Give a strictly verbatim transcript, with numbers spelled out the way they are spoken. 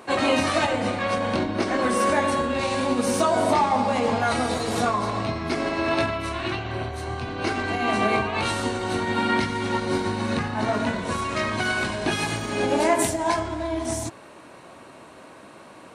Again, credit and respect to the man who was so far away when I wrote this song. Man, baby, I love this. It's